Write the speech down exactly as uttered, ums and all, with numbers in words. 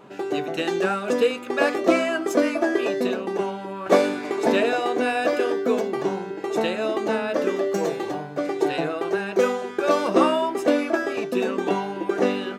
Give you ten dollars, take him back again, stay with me till morning. Stay all night, don't go home. Stay all night, don't go home. Stay all night, don't go home. Stay with me till morning.